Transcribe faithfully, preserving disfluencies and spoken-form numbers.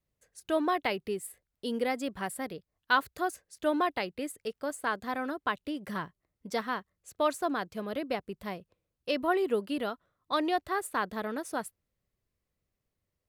ଷ୍ଟୋମାଟାଇଟିସ୍ ଇଂରାଜୀ ଭାଷାରେ ଆଫଥସ ଷ୍ଟୋମାଟାଇଟିସ୍ ଏକ ସାଧାରଣ ପାଟି ଘା, ଯାହା ସ୍ପର୍ଶ ମାଧ୍ୟମରେ ବ୍ୟାପିଥାଏ । ଏଭଳି ରୋଗୀର ଅନ୍ୟଥା ସାଧାରଣ ସ୍ୱାସ୍ଥ୍ୟ ।